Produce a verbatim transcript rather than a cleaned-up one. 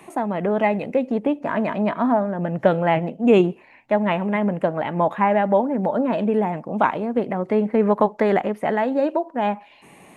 xong rồi đưa ra những cái chi tiết nhỏ nhỏ nhỏ hơn là mình cần làm những gì trong ngày hôm nay, mình cần làm một hai ba bốn, thì mỗi ngày em đi làm cũng vậy. Việc đầu tiên khi vô công ty là em sẽ lấy giấy bút ra,